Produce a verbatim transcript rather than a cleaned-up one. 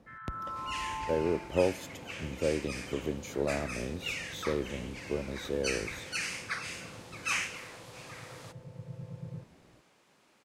They repulsed invading provincial armies, saving Buenos Aires.